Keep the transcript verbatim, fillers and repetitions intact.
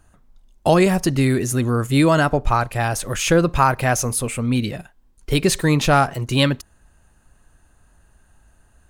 All you have to do is leave a review on Apple Podcasts or share the podcast on social media. Take a screenshot and D M it.